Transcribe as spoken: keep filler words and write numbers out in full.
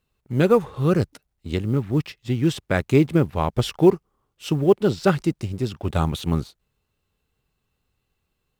مےٚ گوٚو حٲرتھ ییٚلہ مےٚ وچھ ز یس پیکج مےٚ واپس کوٚر سُہ ووت نہٕ زانٛہہ تہ تہنٛدس گدامس منٛز!